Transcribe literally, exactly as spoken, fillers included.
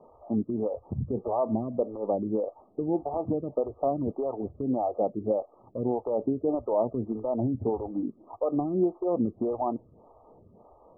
सुनती है कि तो माँ बनने वाली है, तो वो बहुत ज़्यादा परेशान होती है और गुस्से में आ जाती है और वो कहती है कि मैं दुआ को जिंदा नहीं छोड़ूंगी और ना ही उसे और नसीहत